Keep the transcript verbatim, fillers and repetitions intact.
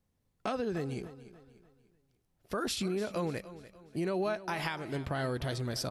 other than you. First, you need to own it. You know what? I haven't been prioritizing myself.